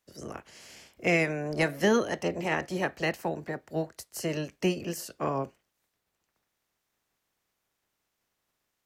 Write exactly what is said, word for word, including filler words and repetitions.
videre. Øhm, jeg ved, at den her, de her platforme bliver brugt til dels at